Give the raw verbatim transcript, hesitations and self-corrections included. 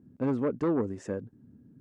That is what Dilworthy said.